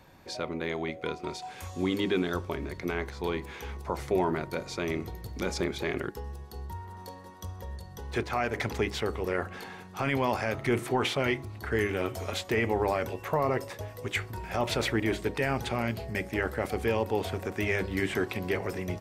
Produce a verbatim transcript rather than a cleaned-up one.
Seven day a week business. We need an airplane that can actually perform at that same, that same standard. To tie the complete circle there, Honeywell had good foresight, created a, a stable, reliable product, which helps us reduce the downtime, make the aircraft available so that the end user can get where they need.